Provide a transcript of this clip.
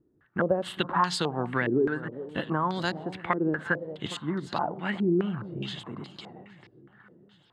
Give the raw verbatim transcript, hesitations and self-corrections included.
No, that's the Passover bread. No, that's just part of that. It's your body. What do you mean, Jesus? They didn't get it.